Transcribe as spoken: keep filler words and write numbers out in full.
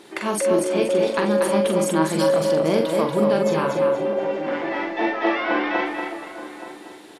Carsten täglich eine Zeitungsnachricht aus der Welt vor hundert Jahren.